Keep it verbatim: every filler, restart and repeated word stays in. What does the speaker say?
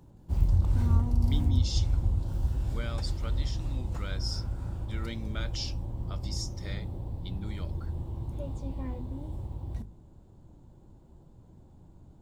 Mimi Chicot wears traditional dress during much of his stay in New York.